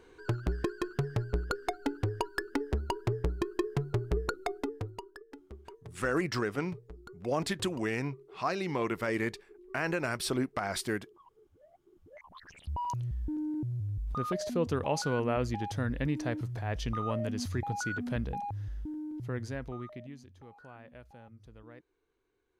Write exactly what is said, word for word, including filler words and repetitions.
Very driven, wanted to win, highly motivated, and an absolute bastard. The fixed filter also allows you to turn any type of patch into one that is frequency dependent. For example, we could use it to apply F M to the right